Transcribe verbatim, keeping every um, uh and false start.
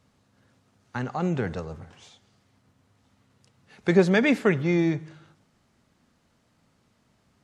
and under-delivers. Because maybe for you,